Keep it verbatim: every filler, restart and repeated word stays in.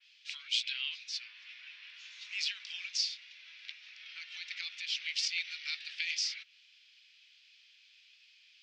first down. So easier opponents, not quite the competition we've seen them have to face.